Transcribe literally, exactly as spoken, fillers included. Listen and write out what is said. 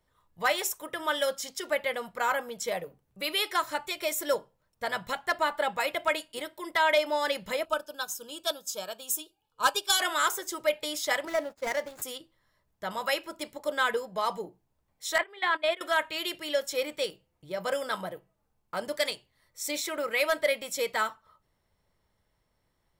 YS కుటుంబంలో చిచ్చు పెట్టడం ప్రారంభించాడు. వివేక హత్య కేసులో తన భర్త పాత్ర బయటపడి ఇరుక్కుంటాడేమో అని భయపడుతున్న సునీతను చేరదీసి, అధికారం ఆశ చూపెట్టి షర్మిలను చేరదీసి తమ వైపు తిప్పుకున్నాడు బాబు. షర్మిల నేరుగా టీడీపీలో చేరితే ఎవరూ నమ్మరు. అందుకనే శిష్యుడు రేవంత్ రెడ్డి చేత